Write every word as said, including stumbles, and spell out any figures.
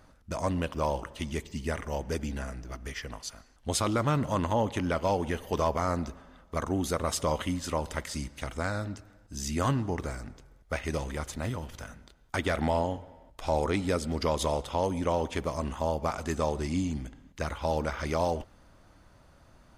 به آن مقدار که یکدیگر را ببینند و بشناسند. مسلماً آنها که لقای خداوند و روز رستاخیز را تکذیب کردند زیان بردند و هدایت نیافتند. اگر ما پاره‌ای از مجازات‌هایی را که به آنها وعده داده ایم در حال حیات